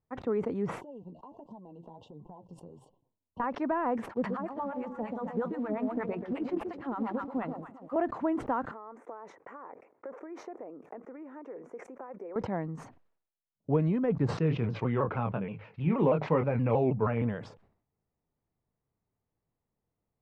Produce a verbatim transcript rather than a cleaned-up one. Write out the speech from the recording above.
factories that use safe and ethical manufacturing practices. Pack your bags with high-quality essentials you'll be wearing for vacations to come with Quince. Go to quince dot com slash pack for free shipping and three hundred sixty-five day returns. When you make decisions for your company, you look for the no-brainers.